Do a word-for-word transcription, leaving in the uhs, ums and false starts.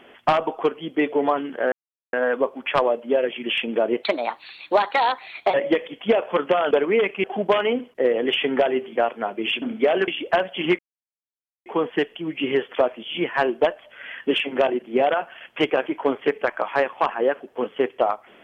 ئاب کوردی بێگومان وەکو چاوا دیارەژی لە شنگالێتنەیە واتە یەکیتیا کوردان بەروەیەکی کوبانی لە شنگالێ دیار نابێژم یا لەژی ئەف جهێ کۆنسپتی و جهێ استراتیژی هەلبەت لە شنگالێ دیارە پێکاتی کۆنسپتەکە هەیە خوا هەیە و کۆنسپتە